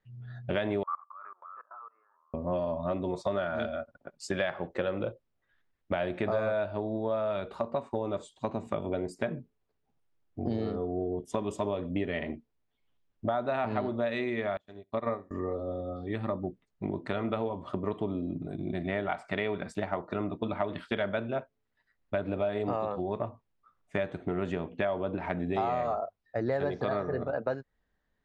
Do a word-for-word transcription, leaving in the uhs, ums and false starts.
غني وعبقري اه عنده مصانع مم. آه، سلاح والكلام ده. بعد اه. كده هو اتخطف، هو نفسه اتخطف في افغانستان و- امم. واتصاب اصابه كبيره يعني. بعدها حاول امم. بقى ايه عشان يقرر آه، يهرب، والكلام ده هو بخبرته ال- اللي هي العسكريه والاسلحه والكلام ده كله، حاول يخترع بدله بدله بقى ايه اه. متطوره فيها تكنولوجيا وبتاع، وبدله حديديه يعني اه اللي هي عشان بس في الاخر يقرر. بقى بدل